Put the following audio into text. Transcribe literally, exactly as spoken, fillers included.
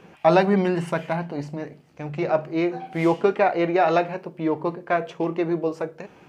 अलग भी मिल सकता है, तो इसमें क्योंकि अब ए पीओके का एरिया अलग है तो पीओके का छोड़ के भी बोल सकते हैं।